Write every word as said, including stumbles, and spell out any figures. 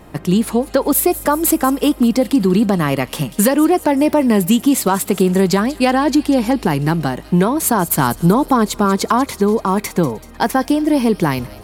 तकलीफ हो तो उससे कम से कम एक मीटर की दूरी बनाए रखें। जरूरत पड़ने पर नजदीकी स्वास्थ्य केंद्र जाएं या राज्य के हेल्पलाइन नंबर नौ सात सात नौ पाँच पाँच आठ दो आठ दो अथवा केंद्र हेल्पलाइन